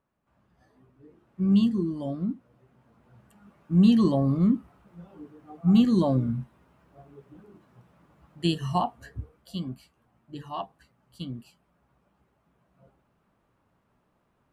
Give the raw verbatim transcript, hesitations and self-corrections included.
Milon, Milon, Milon. The Hop King, The Hop King.